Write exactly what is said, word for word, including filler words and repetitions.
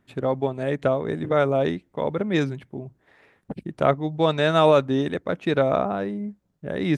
tirar o boné e tal, ele vai lá e cobra mesmo, tipo, e tá com o boné na aula dele é pra tirar e é isso.